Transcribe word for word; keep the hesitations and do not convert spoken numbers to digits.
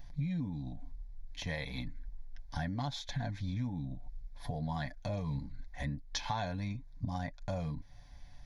You, Jane. I must have you for my own, entirely my own.